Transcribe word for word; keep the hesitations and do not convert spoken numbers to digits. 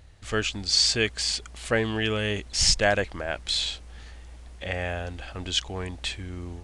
version six frame relay static maps, and I'm just going to